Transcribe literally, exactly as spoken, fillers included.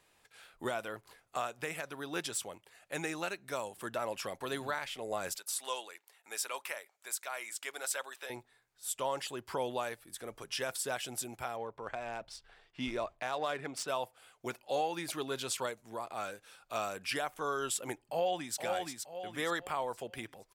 rather, uh, they had the religious one, and they let it go for Donald Trump, or they rationalized it slowly. And they said, okay, this guy, he's given us everything, staunchly pro-life. He's going to put Jeff Sessions in power, perhaps. He uh, allied himself with all these religious right, uh, uh, Jeffers. I mean, all these guys, all these, all very these, powerful all people.